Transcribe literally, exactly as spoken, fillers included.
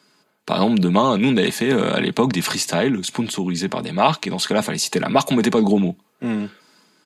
Par exemple, demain, nous on avait fait euh, à l'époque des freestyles sponsorisés par des marques, et dans ce cas-là, fallait citer la marque, on mettait pas de gros mots. Mmh.